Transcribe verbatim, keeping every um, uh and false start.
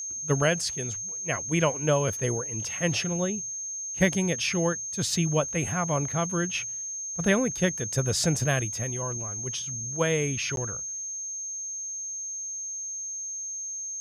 the Redskins, now we don't know if they were intentionally kicking it short to see what they have on coverage, but they only kicked it to the Cincinnati ten-yard line, which is way shorter.